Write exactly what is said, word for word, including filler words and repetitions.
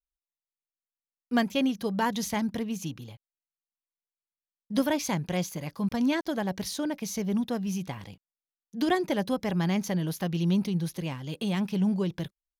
Mantieni il tuo badge sempre visibile. Dovrai sempre essere accompagnato dalla persona che sei venuto a visitare. Durante la tua permanenza nello stabilimento industriale e anche lungo il percorso